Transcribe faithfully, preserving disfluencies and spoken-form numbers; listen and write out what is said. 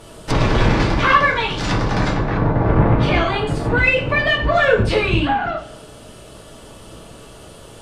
Cover me! Killing spree for the blue team!